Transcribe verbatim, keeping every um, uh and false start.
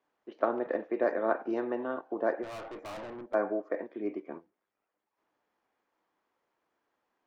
sich damit entweder ihrer Ehemänner oder ihrer Rivalinnen bei Hofe entledigen.